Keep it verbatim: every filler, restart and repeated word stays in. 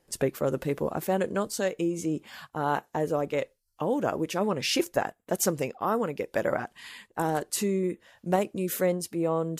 speak for other people. I found it not so easy uh, as I get older, which I want to shift that. That's something I want to get better at, uh, to make new friends beyond